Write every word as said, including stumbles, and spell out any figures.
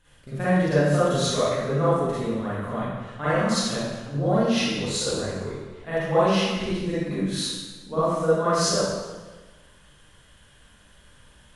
In fact, it had thunderstruck at the novelty of my crime. I asked her why she was so angry, and why she pitied the goose rather than myself.